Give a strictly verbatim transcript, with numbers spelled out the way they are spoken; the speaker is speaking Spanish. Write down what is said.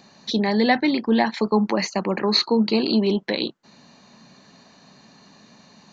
La música original de la película fue compuesta por Rose Kunkel y Bill Payne.